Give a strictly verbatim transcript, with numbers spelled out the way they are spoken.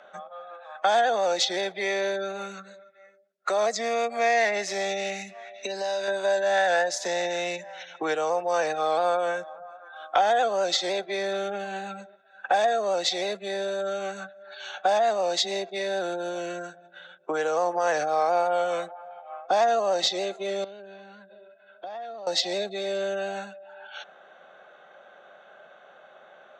I worship you, God, you're amazing, your love everlasting, with all my heart. I worship you, I worship you, I worship you, with all my heart. I worship you, I worship you.